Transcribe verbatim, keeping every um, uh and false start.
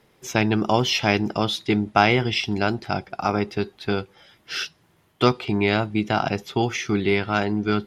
Mit seinem Ausscheiden aus dem Bayerischen Landtag arbeitete Stockinger wieder als Hochschullehrer in Würzburg.